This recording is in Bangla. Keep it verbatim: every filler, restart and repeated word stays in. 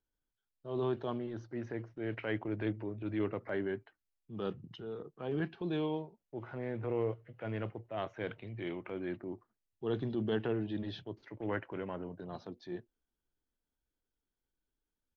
তাহলে হয়তো আমি স্পেস এক্স এ ট্রাই করে দেখবো, যদি ওটা প্রাইভেট। বাট প্রাইভেট হলেও ওখানে ধরো একটা নিরাপত্তা আছে আর কি, যে ওটা যেহেতু ওরা কিন্তু বেটার জিনিসপত্র প্রোভাইড করে মাঝে মধ্যে নাসার চেয়ে।